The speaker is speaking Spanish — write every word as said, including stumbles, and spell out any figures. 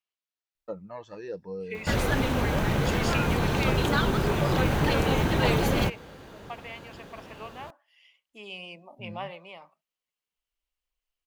No lo sabía, pues... Sí, sí, también muy bueno. Sí, sí, yo hice un par de años en Barcelona y, y uh-huh. madre mía.